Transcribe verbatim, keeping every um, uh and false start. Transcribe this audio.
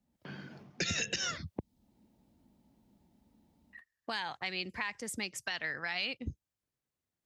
Well, I mean, practice makes better, right?